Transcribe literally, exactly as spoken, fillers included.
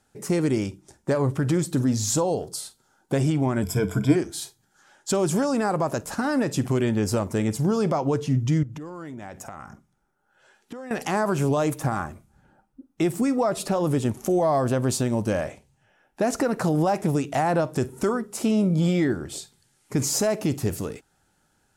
activity that would produce the results that he wanted to produce. So it's really not about the time that you put into something. It's really about what you do during that time. During an average lifetime, if we watch television four hours every single day, that's going to collectively add up to thirteen years consecutively.